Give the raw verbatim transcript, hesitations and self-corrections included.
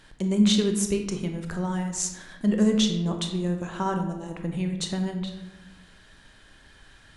And then she would speak to him of Callias, and urge him not to be over hard on the lad when he returned.